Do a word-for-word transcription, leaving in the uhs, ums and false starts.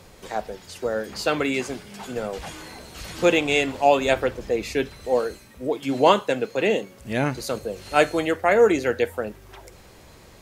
happens, where somebody isn't, you know, putting in all the effort that they should, or what you want them to put in yeah. to something. Like when your priorities are different,